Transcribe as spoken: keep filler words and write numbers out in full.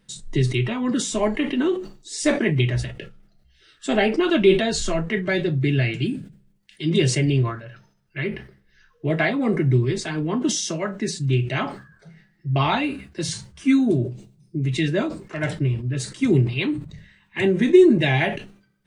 this data. I want to sort it in a separate data set. So right now the data is sorted by the bill I D in the ascending order, right? What I want to do is I want to sort this data by the S K U, which is the product name, the S K U name. And within that,